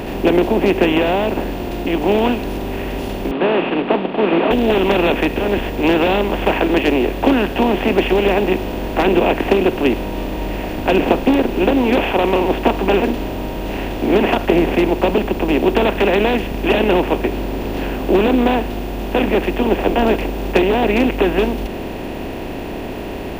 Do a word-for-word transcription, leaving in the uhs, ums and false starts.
لما يكون في تيار يقول باش نطبقوا لأول مرة في تونس نظام الصحة المجانية، كل تونسي باش يولي عندي عنده أكسي للطبيب. الفقير لن يحرم مستقبلا من حقه في مقابلة الطبيب وتلقي العلاج لأنه فقير. ولما تلقى في تونس أمامك تيار يلتزم